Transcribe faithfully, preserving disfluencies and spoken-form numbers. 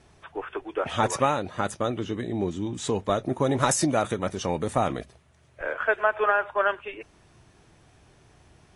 گفتگو داشته باشیم. حتما حتما راجع به این موضوع صحبت میکنیم. هستیم در خدمت شما، بفرمایید. خدمتتون عرض کنم که